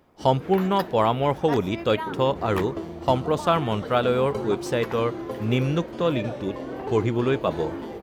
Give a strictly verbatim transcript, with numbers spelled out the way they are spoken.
সম্পূৰ্ণ পৰামৰ্শৱলী তথ্য আৰু সম্প্ৰচাৰ মন্ত্ৰালয়ৰ ৱেবছাইটৰ নিম্নোক্ত লিংকটোত পঢ়িবলৈ পাব